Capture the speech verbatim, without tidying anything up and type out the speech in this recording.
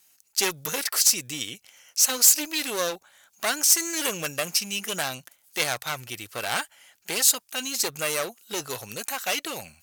जोबोद खुसि दि सावस्रि मिरुआव बांसिन रोंमोन्दांथिनि गोनां देहा फाहामगिरिफोरा बे सप्तानि जोबनायाव लोगो हमनो थाखाय दं।